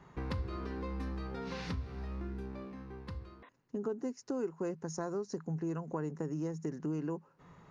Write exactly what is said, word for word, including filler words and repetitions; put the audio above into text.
En contexto, el jueves pasado se cumplieron cuarenta días del duelo